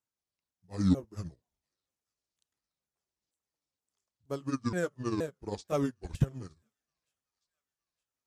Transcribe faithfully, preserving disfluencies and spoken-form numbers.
भाइयों बहनों, बलबीर ने अपने प्रास्ताविक भाषण में